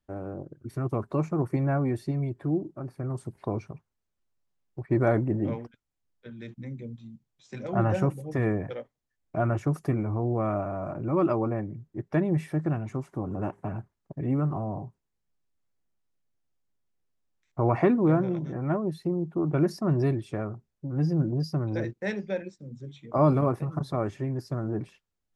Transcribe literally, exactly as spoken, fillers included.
ألفين وتلتاشر، وفي ناو يو سي مي اتنين ألفين وستاشر، وفي بقى الجديد. او الاتنين جامدين، بس الاول انا ده اللي هو شفت بصراحة. انا شفت اللي هو اللي هو الاولاني. التاني مش فاكر انا شفته ولا لا، تقريبا اه. هو حلو لا يعني. لا انا، ناو يو سي مي اتنين ده لسه منزلش يعني، لازم لسه لا منزل. التالت بقى اللي لسه ما نزلش يا اه، ابني، اللي لا هو التاني ما نزلش. ألفين وخمسة وعشرين لسه منزلش.